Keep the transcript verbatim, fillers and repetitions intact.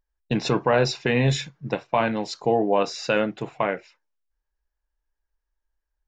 In surprise finish, the final score was seven to five.